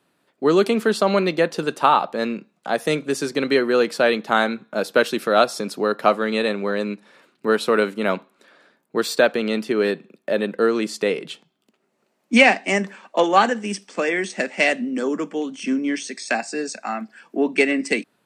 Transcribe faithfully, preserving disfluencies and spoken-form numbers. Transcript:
We're looking for someone to get to the top, and I think this is going to be a really exciting time, especially for us since we're covering it and we're in, we're sort of, you know, we're stepping into it at an early stage. Yeah, and a lot of these players have had notable junior successes. Um, we'll get into